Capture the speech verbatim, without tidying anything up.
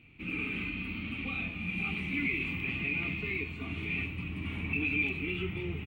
But I'm serious, man, and I'll tell you something, man. It was the most miserable